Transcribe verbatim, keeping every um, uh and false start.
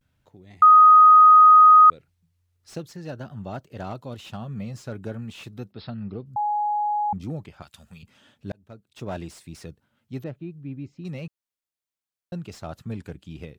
हुए हैं। सबसे ज्यादा अमवात इराक और शाम में सरगर्म शिद्दत पसंद ग्रुप जुओं के हाथों हुई, लगभग चवालीस फीसद। ये तहकीक बीबीसी ने के साथ मिलकर की है।